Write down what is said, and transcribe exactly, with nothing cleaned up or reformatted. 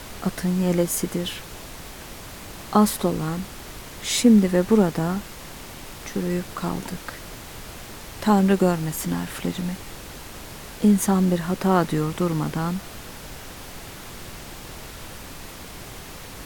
atın yelesidir. Asıl olan şimdi ve burada çürüyüp kaldık. Tanrı görmesin harflerimi. İnsan bir hata diyor durmadan.